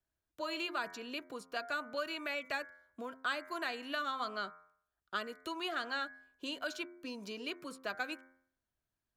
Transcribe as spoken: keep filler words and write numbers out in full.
पयलीं वाचिल्लीं पुस्तकां बरीं मेळटात म्हूण आयकून आयिल्लों हांव हांगां, आनी तुमी हांगां हीं अशीं पिंजिल्लीं पुस्तकां विक